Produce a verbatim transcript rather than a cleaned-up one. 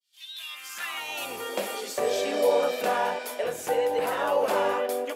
She said she wanna fly, and I said how high.